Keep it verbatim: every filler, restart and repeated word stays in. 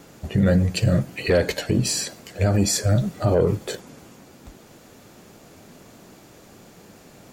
Du mannequin et actrice Larissa Marolt.